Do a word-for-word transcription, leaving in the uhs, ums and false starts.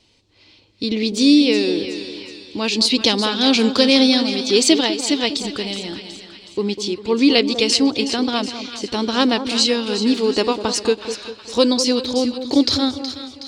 Il lui dit euh, « Moi, je ne suis qu'un marin, je ne connais rien au métier. » Et c'est vrai, c'est vrai qu'il ne connaît rien au métier. Pour lui, l'abdication est un drame. C'est un drame à plusieurs niveaux. D'abord parce que renoncer au trône contraint